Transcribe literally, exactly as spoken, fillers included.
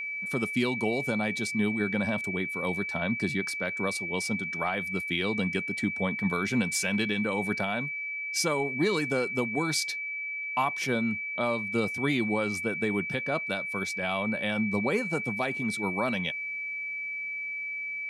for the field goal, then I just knew we were going to have to wait for overtime because you expect Russell Wilson to drive the field and get the two-point conversion and send it into overtime. So really the the worst option of the three was that they would pick up that first down, and the way that the Vikings were running it,